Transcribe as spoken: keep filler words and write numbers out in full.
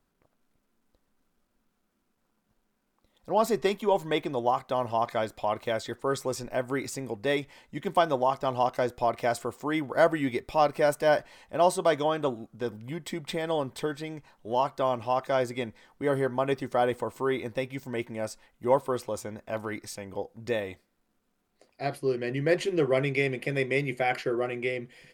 I want to say thank you all for making the Locked On Hawkeyes podcast your first listen every single day. You can find the Locked On Hawkeyes podcast for free wherever you get podcast at, and also by going to the YouTube channel and searching Locked On Hawkeyes. Again, we are here Monday through Friday for free, and thank you for making us your first listen every single day. Absolutely, man. You mentioned the running game, and can they manufacture a running game?